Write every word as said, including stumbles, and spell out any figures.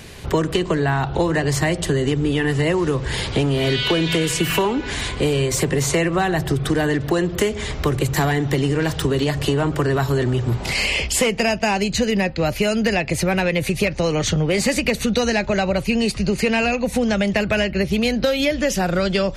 Porque con la obra que se ha hecho de diez millones de euros en el puente de Sifón eh, se preserva la estructura del puente porque estaba en peligro las tuberías que iban por debajo del mismo. Se trata, ha dicho, de una actuación de la que se van a beneficiar todos los onubenses y que es fruto de la colaboración institucional, algo fundamental para el crecimiento y el desarrollo